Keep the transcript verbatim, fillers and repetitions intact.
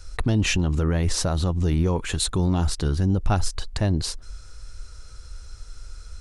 mention of the race as of the Yorkshire Schoolmasters in the past tense.